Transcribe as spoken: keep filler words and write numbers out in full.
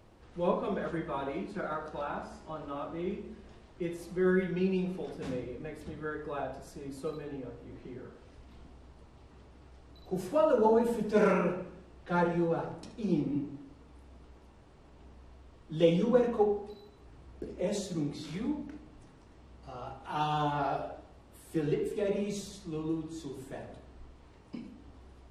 Welcome everybody to our class on Navi. It's very meaningful to me. It makes me very glad to see so many of you here. Kufwala woi fitur kariuat in leuer ko esrungsju a Philip Fiaris lulut sulfet.